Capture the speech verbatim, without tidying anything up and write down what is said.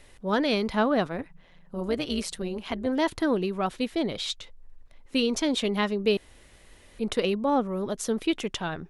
One end, however, over the east wing, had been left only roughly finished, the intention having been into a ballroom at some future time.